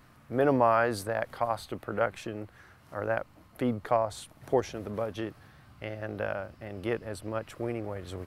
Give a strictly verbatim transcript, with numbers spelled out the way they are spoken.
minimize that cost of production or that feed cost portion of the budget and, uh, and get as much weaning weight as we